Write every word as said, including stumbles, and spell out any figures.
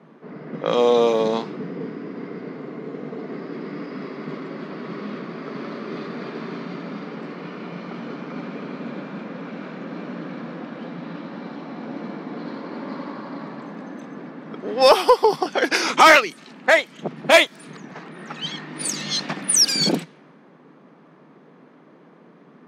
Uh, whoa! Harley! Hey! Hey!